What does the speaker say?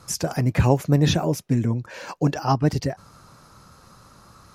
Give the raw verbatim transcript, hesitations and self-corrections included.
eine kaufmännische Ausbildung und arbeitete